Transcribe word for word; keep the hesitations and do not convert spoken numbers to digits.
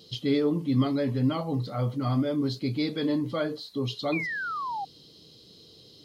Entstehung, die mangelnde Nahrungsaufnahme muss gegebenenfalls durch Zwangs